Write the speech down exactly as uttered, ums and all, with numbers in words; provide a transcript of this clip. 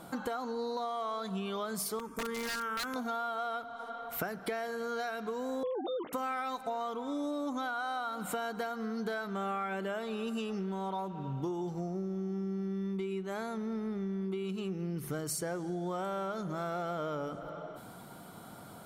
الله وسقياها فكذبوا فعقروها فدمدم عليهم ربهم بذنبهم فسواها